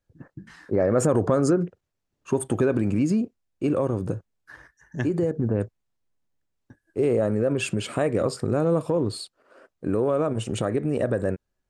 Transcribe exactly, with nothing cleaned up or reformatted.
يعني مثلا روبانزل، شفته كده بالانجليزي، ايه القرف ده؟ ايه ده يا ابني ده؟ ايه يعني؟ ده مش مش حاجه اصلا، لا لا لا خالص. اللي هو لا، مش مش عاجبني ابدا.